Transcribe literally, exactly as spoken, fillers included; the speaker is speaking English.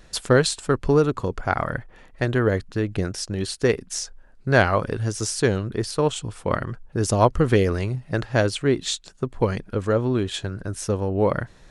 first for political power and directed against new states. Now it has assumed a social form. It is all-prevailing and has reached the point of revolution and civil war.